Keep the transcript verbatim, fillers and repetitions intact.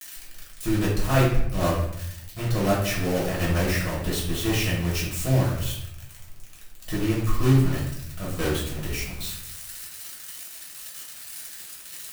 through the type of intellectual and emotional disposition which it forms, to the improvement of those conditions.